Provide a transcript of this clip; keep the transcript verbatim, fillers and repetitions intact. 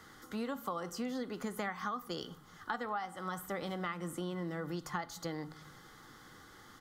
beautiful, it's usually because they're healthy. Otherwise, unless they're in a magazine and they're retouched and